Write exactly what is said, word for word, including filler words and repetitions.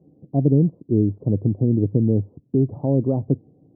evidence is kind of contained within this big holographic